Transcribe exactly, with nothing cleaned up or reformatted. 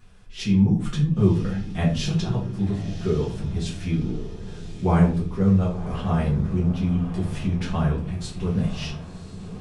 She moved him over and shut out the little girl from his view, while the grown-up behind renewed the futile explanation.